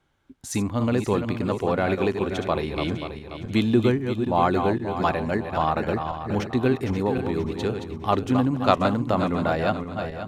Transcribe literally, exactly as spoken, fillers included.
സിംഹങ്ങളെ തോൽപ്പിക്കുന്ന പോരാളികളെക്കുറിച്ച് പറയുകയും വില്ലുകൾ, വാളുകൾ, മരങ്ങൾ, പാറകൾ, മുഷ്ടികൾ എന്നിവ ഉപയോഗിച്ച് അർജുനനും കർണനും തമ്മിലുണ്ടായ